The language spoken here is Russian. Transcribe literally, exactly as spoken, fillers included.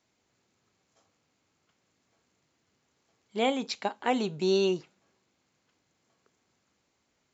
лялечка алибей